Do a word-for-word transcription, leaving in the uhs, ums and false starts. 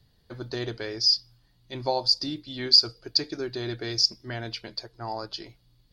of a database involves deep use of particular database management technology.